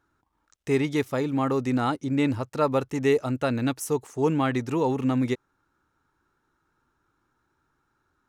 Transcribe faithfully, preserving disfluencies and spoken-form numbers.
ತೆರಿಗೆ ಫೈಲ್ ಮಾಡೋ ದಿನ ಇನ್ನೇನ್ ಹತ್ರ ಬರ್ತಿದೆ ಅಂತ ನೆನಪ್ಸೋಕ್ ಫೋನ್ ಮಾಡಿದ್ರು ಅವ್ರು ನಮ್ಗೆ.